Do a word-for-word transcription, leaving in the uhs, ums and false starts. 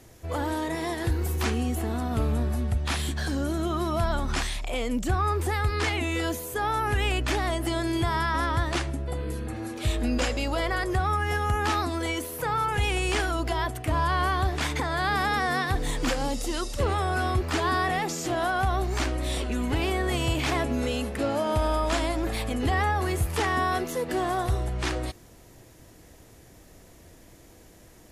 What else is on? Ooh, oh. And don't tell me you're sorry, cause you're not. Baby, when I know you're only sorry you got caught. ah, But you put on quite a show. You really had me going, and now it's time to go.